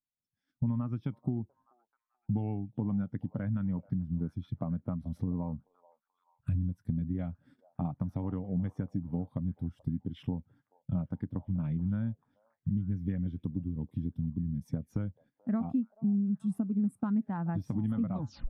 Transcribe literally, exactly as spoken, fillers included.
Ono na začiatku bol podľa mňa taký prehnaný optimizmus. Ja si ešte pamätám, som sledoval aj nemecké médiá a tam sa hovorilo o mesiaci dvoch a mne to už vtedy prišlo a, také trochu naivné. My dnes vieme, že to budú roky, že to nebudú mesiace. Roky, a, čo sa budeme spamätávať. Že sa budeme vrácať.